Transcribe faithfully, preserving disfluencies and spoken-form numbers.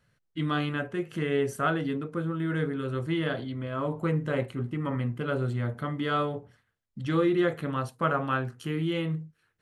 Imagínate que estaba leyendo pues un libro de filosofía y me he dado cuenta de que últimamente la sociedad ha cambiado, yo diría que más para mal que bien,